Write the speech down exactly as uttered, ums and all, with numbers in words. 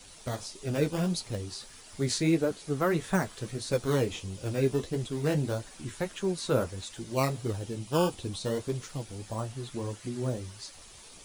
Thus, in Abraham's case, we see that the very fact of his separation enabled him to render effectual service to one who had involved himself in trouble by his worldly ways.